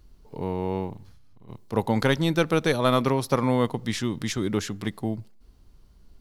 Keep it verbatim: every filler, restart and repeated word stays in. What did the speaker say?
pro konkrétní interprety, ale na druhou stranu jako píšu, píšu i do šuplíku